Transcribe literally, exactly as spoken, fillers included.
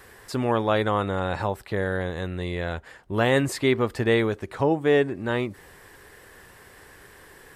some more light on uh, healthcare and, and the uh, landscape of today with the COVID nineteen.